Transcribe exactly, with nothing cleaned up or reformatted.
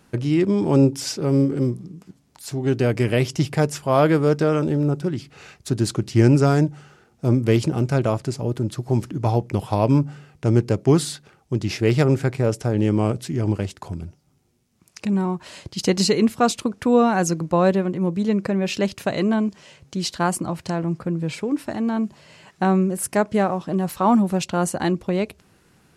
geben und ähm, im Zuge der Gerechtigkeitsfrage wird ja dann eben natürlich zu diskutieren sein, ähm, welchen Anteil darf das Auto in Zukunft überhaupt noch haben, damit der Bus und die schwächeren Verkehrsteilnehmer zu ihrem Recht kommen. Genau. Die städtische Infrastruktur, also Gebäude und Immobilien, können wir schlecht verändern. Die Straßenaufteilung können wir schon verändern. Ähm, es gab ja auch in der Fraunhofer Straße ein Projekt,